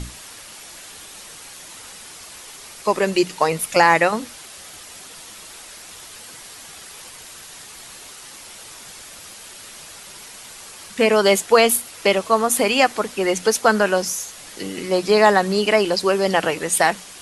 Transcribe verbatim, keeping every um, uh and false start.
Cobro en bitcoins, claro. Pero después, pero ¿cómo sería? Porque después cuando los le llega la migra y los vuelven a regresar.